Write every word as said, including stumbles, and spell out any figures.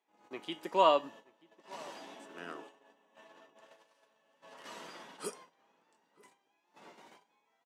They keep the club. Now.